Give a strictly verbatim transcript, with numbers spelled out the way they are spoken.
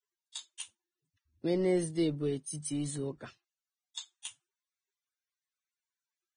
Wednesday bụ etiti izu ụka.